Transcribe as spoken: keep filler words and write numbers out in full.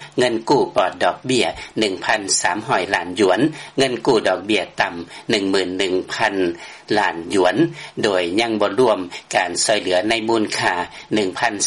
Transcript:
เงินกู้ปลอดดอกเบี้ย หนึ่งพันสามร้อย ล้านหยวนเงินกู้ดอกเบี้ยต่ำ หนึ่งหมื่นหนึ่งพัน ล้านหยวนโดยยังบ่รวมการช่วยเหลือในมูลค่า หนึ่งพัน